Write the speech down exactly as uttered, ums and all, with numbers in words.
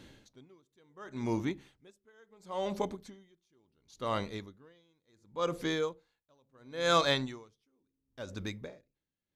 The newest Tim Burton movie, Miss Peregrine's Home for Peculiar Children, starring Ava Green, Asa Butterfield, Ella Purnell, and yours truly as the big baddie.